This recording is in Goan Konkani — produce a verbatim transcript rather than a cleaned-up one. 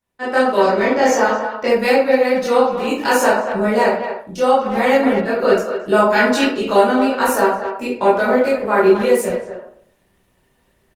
आता गव्हर्नमेंट आसा ते वेगवेगळे जॉब दीत आसात, म्हणल्यार जॉब मेळ्ळे म्हणटकच लोकांची इकॉनॉमी आसा ती ऑटोमॅटिक वाडिल्ली आसा।